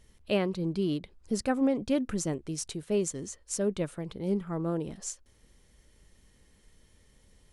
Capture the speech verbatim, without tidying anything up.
And, indeed, his government did present these two phases, so different and inharmonious.